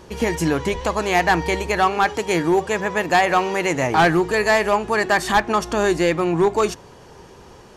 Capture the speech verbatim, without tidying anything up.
খেলছিল ঠিক তখনই অ্যাডাম কেলিকে রং মারতে গিয়ে রুক এফএফের গায়ে রং মেরে দেয় আর রুকের গায়ে রং পরে তার শার্ট নষ্ট হয়ে যায় এবং রুক ওই